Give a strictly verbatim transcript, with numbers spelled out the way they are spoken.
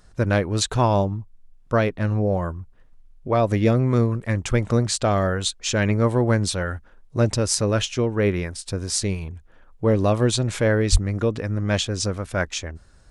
The night was calm, bright and warm, while the young moon and twinkling stars shining over Windsor lent a celestial radiance to the scene, where lovers and fairies mingled in the meshes of affection.